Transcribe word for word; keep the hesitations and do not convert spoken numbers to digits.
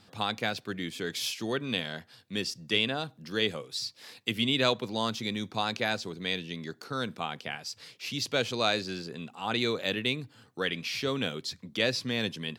podcast producer extraordinaire, Miss Dana Drehos. If you need help with launching a new podcast or with managing your current podcast, she specializes in audio editing, writing show notes, guest management,